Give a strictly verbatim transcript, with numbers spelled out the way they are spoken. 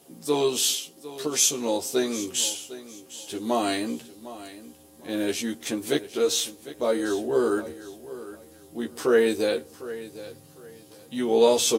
those personal things to mind, and as you convict us by your word, we pray that you will also